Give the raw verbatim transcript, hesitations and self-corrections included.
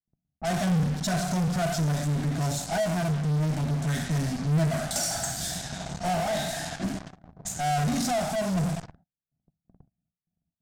I can just congratulate you because I haven't been able to break them, never. Alright, uh, these are from